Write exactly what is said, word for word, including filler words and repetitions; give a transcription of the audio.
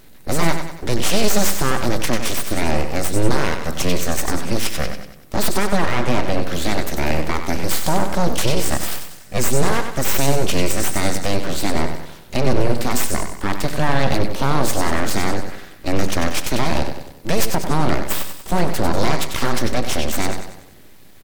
that the Jesus taught in the churches today is not the Jesus of history. There's a popular idea being presented today that the historical Jesus is not the same Jesus that is being presented in the New Testament, particularly in Paul's letters and in the church today. These proponents point to alleged contradictions and